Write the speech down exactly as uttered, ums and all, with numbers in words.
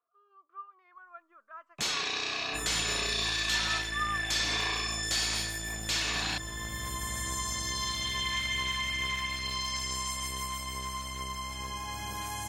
พรุ่งนี้มันวันหยุดราชการ